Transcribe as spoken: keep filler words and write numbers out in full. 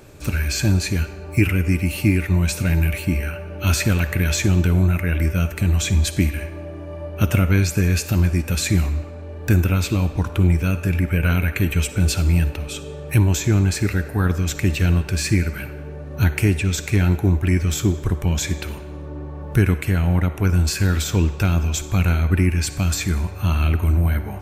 nuestra esencia y redirigir nuestra energía hacia la creación de una realidad que nos inspire. A través de esta meditación, tendrás la oportunidad de liberar aquellos pensamientos, emociones y recuerdos que ya no te sirven, aquellos que han cumplido su propósito, pero que ahora pueden ser soltados para abrir espacio a algo nuevo.